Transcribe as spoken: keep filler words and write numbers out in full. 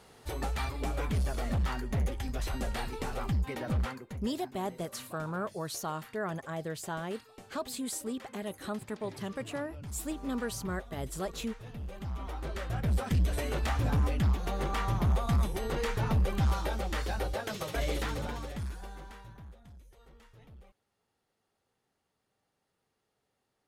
Need a bed that's firmer or softer on either side? Helps you sleep at a comfortable temperature? Sleep Number smart beds let you